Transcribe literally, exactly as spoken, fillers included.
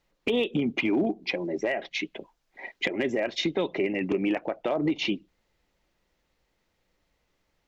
E in più c'è un esercito, c'è un esercito che nel duemilaquattordici